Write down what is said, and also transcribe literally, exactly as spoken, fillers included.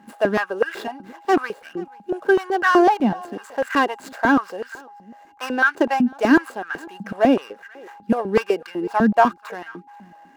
Since the revolution, everything, including the ballet dancers, has had its trousers. A mountebank dancer must be grave. Your rigadoons are doctrine.